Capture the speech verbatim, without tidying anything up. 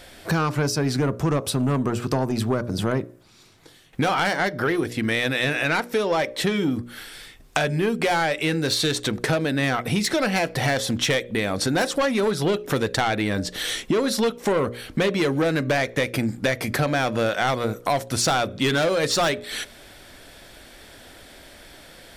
confidence that he's going to put up some numbers with all these weapons, right? No, I, I agree with you, man. And, and I feel like, too, a new guy in the system coming out, he's going to have to have some check downs. And that's why you always look for the tight ends. You always look for maybe a running back that can that can come out of the out of off the side. You know, it's like